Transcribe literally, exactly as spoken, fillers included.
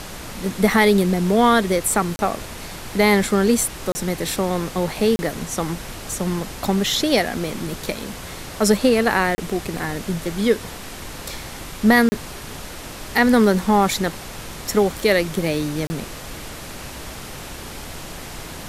det här är ingen memoar, det är ett samtal. Det är en journalist då som heter Sean O'Hagan som, som konverserar med Nick Cave. Alltså hela är, boken är en intervju. Men även om den har sina tråkigare grejer med